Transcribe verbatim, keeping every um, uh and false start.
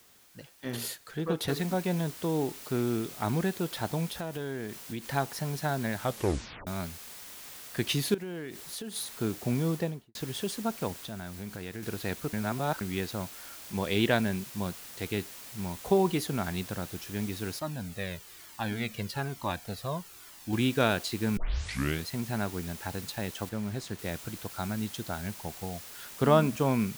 네. 예. 그리고 제 그렇다면 생각에는 또 그 아무래도 자동차를 위탁 생산을 하다 보면 그 기술을 쓸 수 그 공유되는 기술을 쓸 수밖에 없잖아요. 그러니까 예를 들어서 애플이나 마크를 위해서 뭐 A라는 뭐 되게 뭐 코어 기술은 아니더라도 주변 기술을 썼는데 아 이게 괜찮을 것 같아서 우리가 지금 를 생산하고 있는 다른 차에 적용을 했을 때 애플이 또 가만히 있지도 않을 거고 그런 음. 좀